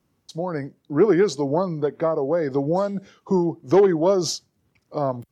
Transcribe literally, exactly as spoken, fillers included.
this morning really is the one that got away, the one who, though he was um,